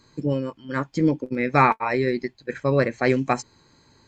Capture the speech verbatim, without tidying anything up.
Un un attimo come va? Io gli ho detto: "Per favore fai un passo"